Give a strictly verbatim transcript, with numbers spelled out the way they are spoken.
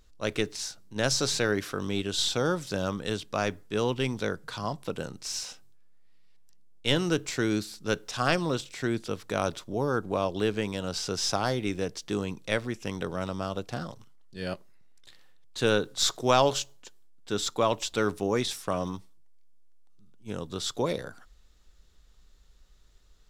like it's necessary for me to serve them is by building their confidence in the truth, the timeless truth of God's word, while living in a society that's doing everything to run them out of town. Yeah. To squelch, to squelch their voice from, you know, the square.